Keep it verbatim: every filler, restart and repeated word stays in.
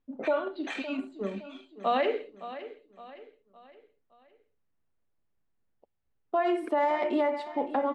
Tão difícil. Oi? Oi? Oi? Oi? Oi? Pois é, e é tipo, é uma